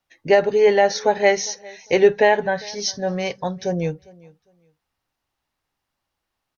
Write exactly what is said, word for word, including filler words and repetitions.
Gabriela Suárez est le père d'un fils nommé Antonio.